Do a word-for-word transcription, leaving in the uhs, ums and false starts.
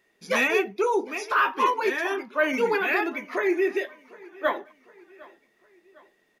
Man, dude, man, stop it, man. Crazy, you went up there looking crazy as hell. Bro.